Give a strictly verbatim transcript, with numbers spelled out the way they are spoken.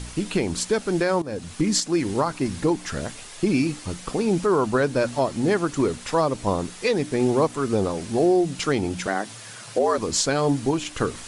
He came stepping down that beastly rocky goat track. He, a clean thoroughbred that ought never to have trod upon anything rougher than a rolled training track or the sound bush turf.